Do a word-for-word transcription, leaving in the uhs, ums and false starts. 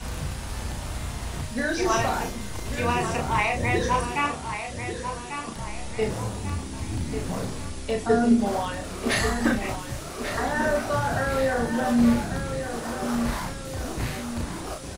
Yours is fine. Do you want us to play it, Francesca? If, if, if the um, people want it. I had a thought earlier when...